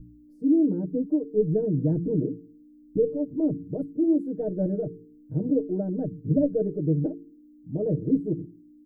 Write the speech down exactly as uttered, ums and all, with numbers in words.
सिलेमातेको एकजना यात्रुले टेकअफमा बस्नु स्वीकार गरेर हाम्रो उडानमा ढिलाइ गरेको देख्दा मलाई रिस उठ्यो।